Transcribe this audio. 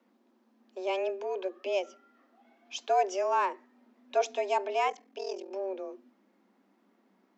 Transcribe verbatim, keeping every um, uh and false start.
Я не буду петь. Что дела? То, что я, блядь, пить буду.